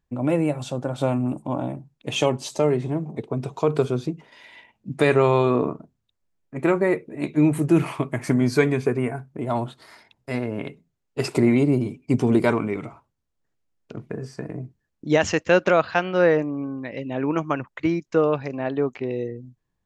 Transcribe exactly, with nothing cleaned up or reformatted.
comedias, otras son eh, short stories, ¿no? Que cuentos cortos o así. Pero creo que en un futuro mi sueño sería, digamos, eh, escribir y, y publicar un libro. Entonces, eh, ¿Y has estado trabajando en, en algunos manuscritos, en algo que...